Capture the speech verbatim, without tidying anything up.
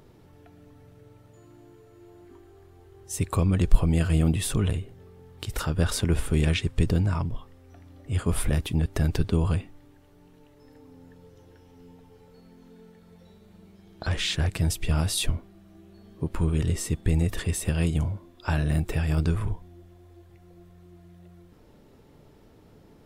C'est comme les premiers rayons du soleil qui traversent le feuillage épais d'un arbre et reflètent une teinte dorée. À chaque inspiration, vous pouvez laisser pénétrer ces rayons à l'intérieur de vous.